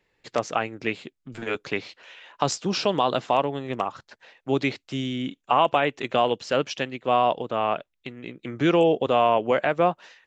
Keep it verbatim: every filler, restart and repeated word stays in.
das eigentlich wirklich? Hast du schon mal Erfahrungen gemacht, wo dich die Arbeit, egal ob selbstständig war oder in, in, im Büro oder wherever,